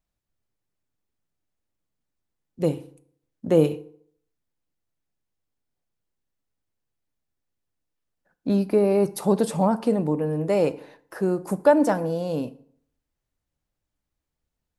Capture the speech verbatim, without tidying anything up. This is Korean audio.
네. 네. 이게 저도 정확히는 모르는데 그 국감장이